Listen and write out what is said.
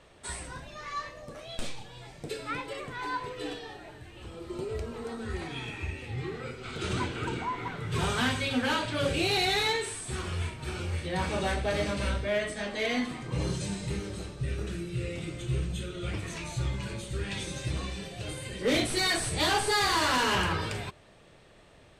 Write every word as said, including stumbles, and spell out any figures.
Ang ating outro is kinakabahan pa rin ang mga parents natin. Princess Elsa!